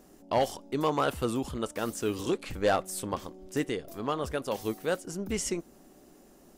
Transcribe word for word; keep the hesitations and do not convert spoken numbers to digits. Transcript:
auch immer mal versuchen, das Ganze rückwärts zu machen. Seht ihr, wir machen das Ganze auch rückwärts, ist ein bisschen